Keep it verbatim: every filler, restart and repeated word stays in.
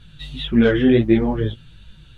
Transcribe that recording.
Si soulager les démangeaisons.